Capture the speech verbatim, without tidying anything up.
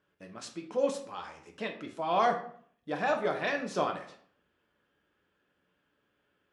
They must be close by. They can't be far. You have your hands on it.